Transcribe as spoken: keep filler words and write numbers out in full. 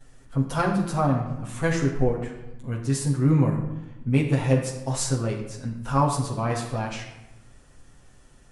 From time to time, a fresh report or a distant rumor made the heads oscillate and thousands of eyes flash.